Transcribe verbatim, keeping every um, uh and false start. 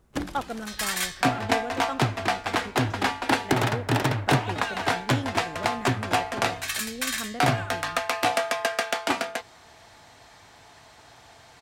ออกกำลังกายอะค่ะพอดีว่าจะต้องออกกำลังกายทุกอาทิตย์แล้วปกติเป็นการวิ่งหรือว่ายน้ำหรือว่าตัวอันนี้ยังทำได้ปกติ